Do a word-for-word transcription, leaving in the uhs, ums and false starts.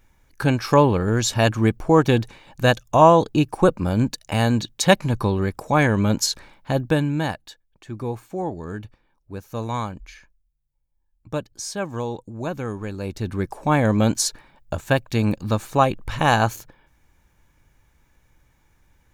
Controllers had reported that all equipment and technical requirements had been met to go forward with the launch. But several weather-related requirements affecting the flight path